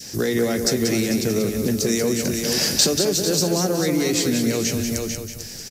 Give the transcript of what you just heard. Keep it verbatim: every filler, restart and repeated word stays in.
radioactivity into the into the ocean. So there's there's a lot of radiation in the ocean.